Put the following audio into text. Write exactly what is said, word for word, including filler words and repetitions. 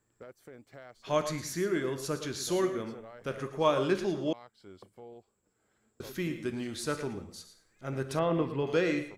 That's fantastic. Hearty cereals such as sorghum that require little water to feed the new settlements. And the town of Lobay